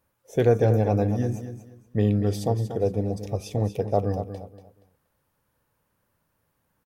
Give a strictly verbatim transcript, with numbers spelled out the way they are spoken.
C'est la dernière analyse, mais il me semble que la démonstration est accablante.